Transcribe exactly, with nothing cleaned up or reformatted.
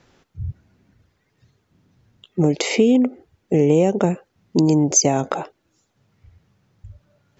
мультфильм лего ниндзяго